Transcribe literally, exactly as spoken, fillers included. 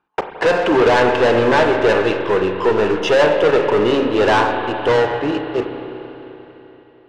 Cattura anche animali terricoli come lucertole, conigli, ratti, topi e